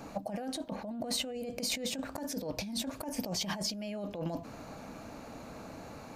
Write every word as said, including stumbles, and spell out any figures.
これはちょっと本腰を入れて就職活動転職活動をし始めようと思って